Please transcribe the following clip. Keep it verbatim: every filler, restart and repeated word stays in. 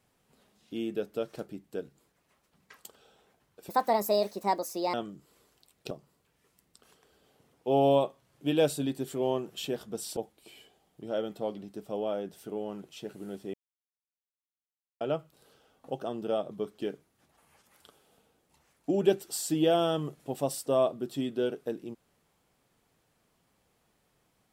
i detta kapitel. Författaren säger Kitab al-Siyam. Och vi läser lite från Sheikh Bassam, och vi har även tagit lite fawaid från Sheikh Ibn Uthaymeen och andra böcker. Ordet siyam på fasta betyder el